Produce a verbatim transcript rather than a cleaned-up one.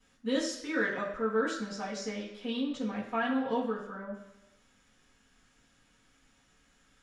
This spirit of perverseness, I say, came to my final overthrow.